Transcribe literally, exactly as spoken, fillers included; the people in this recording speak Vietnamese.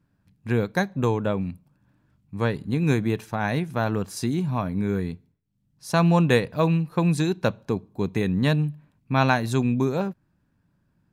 rửa các đồ đồng. Vậy những người biệt phái và luật sĩ hỏi người: sao môn đệ ông không giữ tập tục của tiền nhân mà lại dùng bữa